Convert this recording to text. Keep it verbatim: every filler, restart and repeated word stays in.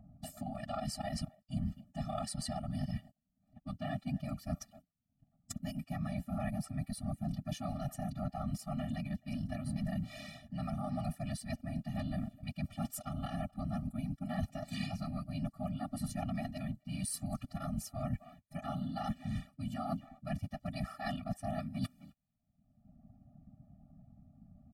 få idag i Sverige som inte har sociala medier. Och där tänker jag också att det kan man ju få höra ganska mycket som offentlig person, att så här, du har ett ansvar när du lägger ut bilder och så vidare. När man har många följare så vet man ju inte heller vilken plats alla är på när de går in på nätet. Alltså gå in och kolla på sociala medier, och det är ju svårt att ta ansvar för alla. Och jag börjar titta på det själv, att så här,